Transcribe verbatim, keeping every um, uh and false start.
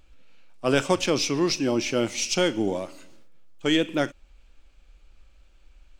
Ale chociaż różnią się w szczegółach, to jednak